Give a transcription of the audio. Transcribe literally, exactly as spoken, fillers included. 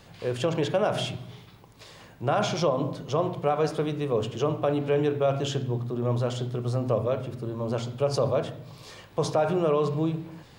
wciąż mieszka na wsi. Nasz rząd, rząd Prawa i Sprawiedliwości, rząd pani premier Beaty Szydło, który mam zaszczyt reprezentować i w którym mam zaszczyt pracować, postawił na rozwój